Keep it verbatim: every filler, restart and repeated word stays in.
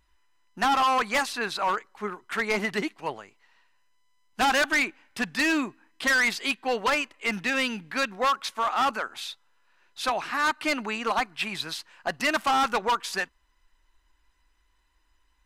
Not all yeses are created equally. Not every to-do carries equal weight in doing good works for others. So how can we, like Jesus, identify the works that